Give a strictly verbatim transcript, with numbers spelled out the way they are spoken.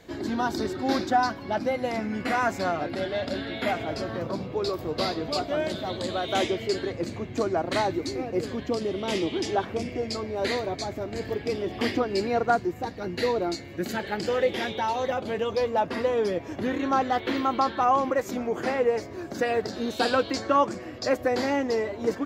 Si más se escucha, la tele en mi casa. La tele en tu casa, yo te rompo los ovarios. Pasan esa huevada, yo siempre escucho la radio. Escucho a mi hermano, la gente no me adora. Pásame porque no escucho ni mierda de esa cantora. De esa cantora y cantadora, pero que es la plebe. Mis rimas latinas van pa' hombres y mujeres. Se instaló TikTok este nene y escucha